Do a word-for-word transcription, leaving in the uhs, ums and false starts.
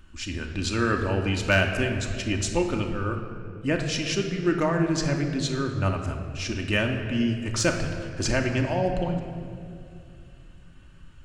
She had deserved all these bad things which he had spoken of her, yet she should be regarded as having deserved none of them, should again be accepted as having in all points